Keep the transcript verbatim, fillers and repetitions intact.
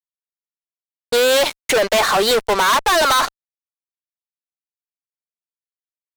你准备好应付麻烦了吗？